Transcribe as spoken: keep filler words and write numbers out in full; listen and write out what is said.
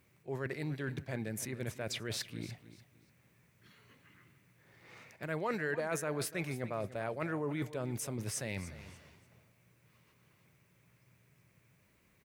over to interdependence, even if that's risky. And I wondered, as I was thinking about that, I wondered where we've done some of the same.